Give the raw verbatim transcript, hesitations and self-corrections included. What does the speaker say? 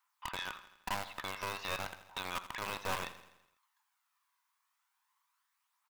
Je pense que Josiane demeure plus réservée.